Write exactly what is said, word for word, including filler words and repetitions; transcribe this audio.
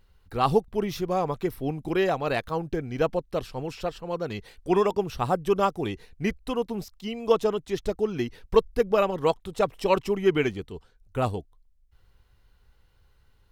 গ্রাহক পরিষেবা আমাকে ফোন করে আমার অ্যাকাউন্টের নিরাপত্তার সমস্যার সমাধানে কোনোরকম সাহায্য না করে নিত্যনতুন স্কিম গছানোর চেষ্টা করলেই প্রত্যেকবার আমার রক্তচাপ চড়চড়িয়ে বেড়ে যেত। গ্রাহক